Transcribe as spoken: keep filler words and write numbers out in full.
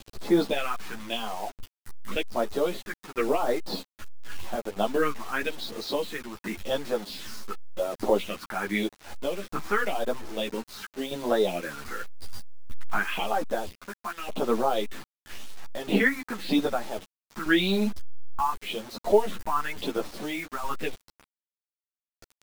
choose that option now. Click my joystick to the right. Have a number of items associated with the engines uh, portion of Skyview. Notice the third item labeled Screen Layout Editor. I highlight that, click my knob to the right, and here you can see that I have three options corresponding to the three relative